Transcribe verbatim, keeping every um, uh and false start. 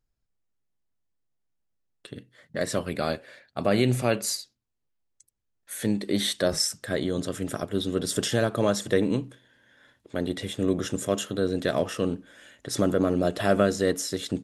Okay. Ja, ist ja auch egal. Aber jedenfalls finde ich, dass K I uns auf jeden Fall ablösen wird. Es wird schneller kommen, als wir denken. Ich meine, die technologischen Fortschritte sind ja auch schon, dass man, wenn man mal teilweise jetzt sich ein